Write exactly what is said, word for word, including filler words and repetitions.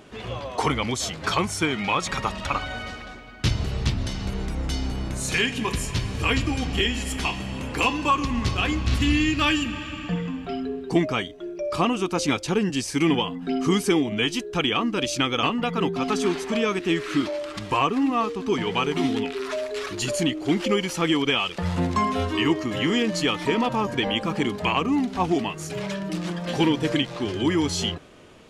これがもし完成間近だったら、世紀末大道芸術家ガンバルンナインティナイン。今回彼女たちがチャレンジするのは、風船をねじったり編んだりしながら何らかの形を作り上げていくバルーンアートと呼ばれるもの。実に根気のいる作業である。よく遊園地やテーマパークで見かけるバルーンパフォーマンス。このテクニックを応用し、